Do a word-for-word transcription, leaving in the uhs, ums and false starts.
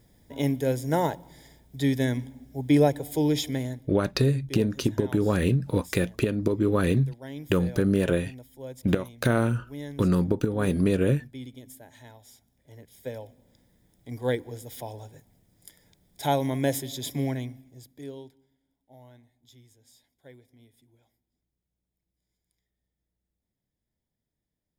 and does not do them will be like a foolish man. Wate gin ki Bobi Wine o ket pian Bobi Wine dong pe mire doka uno Bobi Wine mire beat against that house and it fell and great was the fall of it. The title of my message this morning is Build on Jesus. Pray with me if you will.